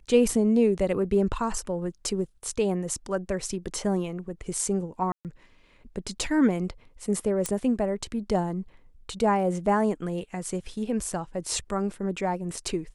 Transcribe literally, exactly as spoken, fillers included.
Jason knew that it would be impossible to withstand this bloodthirsty battalion with his single arm, but determined, since there was nothing better to be done, to die as valiantly as if he himself had sprung from a dragon's tooth.